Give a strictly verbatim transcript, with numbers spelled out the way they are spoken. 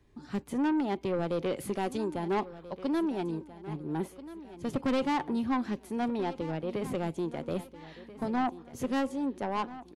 初宮と言われる菅神社の奥宮になります。そしてこれが日本初宮と言われる菅神社です。この菅神社は